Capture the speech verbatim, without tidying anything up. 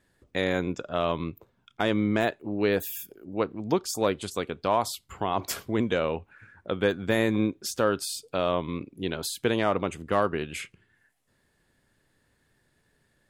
and um, I am met with what looks like just like a DOS prompt window that then starts, um, you know, spitting out a bunch of garbage.